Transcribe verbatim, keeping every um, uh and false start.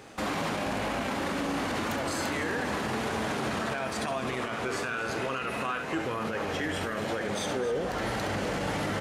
here. Now it's telling me that this has one out of five coupons I can choose from, so I can scroll.